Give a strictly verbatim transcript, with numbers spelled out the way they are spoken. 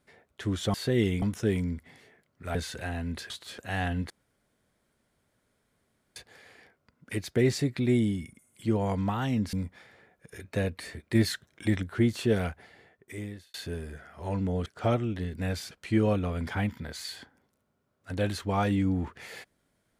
to some, saying something like this, and and it's basically your mind that this little creature is uh, almost cuddliness, pure loving kindness, and that is why you